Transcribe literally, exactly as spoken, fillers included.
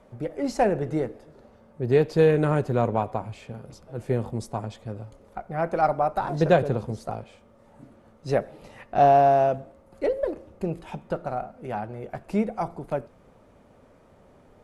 بأي سنة بديت؟ بديت نهاية ال أربعة عشر ألفين وخمسة عشر كذا. نهاية ال أربعة عشر بداية ال خمسة عشر. زين. آه لمن كنت تحب تقرأ؟ يعني أكيد أكو فد